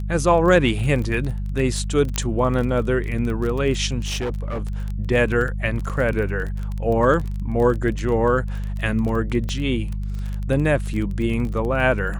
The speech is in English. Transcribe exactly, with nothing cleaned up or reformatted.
As already hinted, they stood to one another in the relationship of debtor and creditor, or mortgagor and mortgagee, the nephew being the latter.